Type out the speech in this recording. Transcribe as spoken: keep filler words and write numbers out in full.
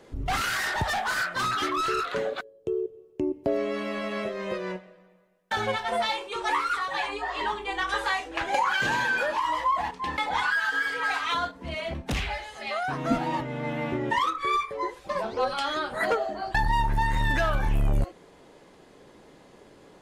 Nakaside view kasi siya, kaya yung ilong niya nakaside view. And I love her outfit. Go!